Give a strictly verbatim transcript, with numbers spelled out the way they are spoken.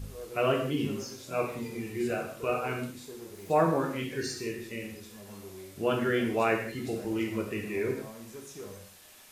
I like beans. I'll continue to do that. But I'm far more interested in wondering why people believe what they do.